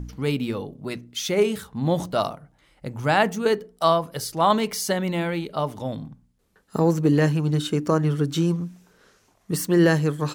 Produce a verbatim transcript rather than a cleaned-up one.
Radio with Sheikh Mukhtar, a graduate of Islamic Seminary of Qom. أعوذ بالله من الشيطان الرجيم. بسم الله الرحمن